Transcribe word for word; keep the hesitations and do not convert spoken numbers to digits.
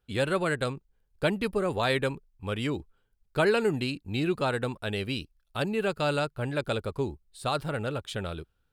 ఎర్రబడటం, కంటిపొర వాయడం మరియు కళ్ళ నుండి నీరు కారడం అనేవి అన్ని రకాల కండ్లకలకకు సాధారణ లక్షణాలు.